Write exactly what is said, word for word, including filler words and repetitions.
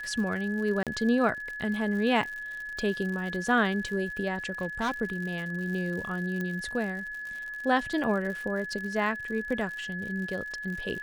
next morning we went to New York, and Henriette, taking my design to a theatrical property man we knew on Union Square, left an order for its exact reproduction in gilt and paste.